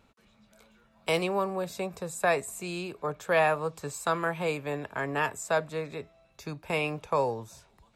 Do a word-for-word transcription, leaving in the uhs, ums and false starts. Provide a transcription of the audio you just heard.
Anyone wishing to sightsee or travel to Summerhaven are not subject to paying tolls.